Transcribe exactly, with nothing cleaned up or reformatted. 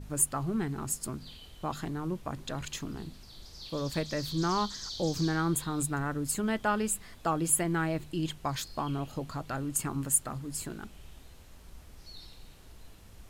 վստահում են Աստծուն, վախենալու պատճառ չունեն, որովհետև նա, ով նրանց հանձնարարություն է տալիս, տալիս է նաև իր պաշտպանող հոգատարության վստահությունը։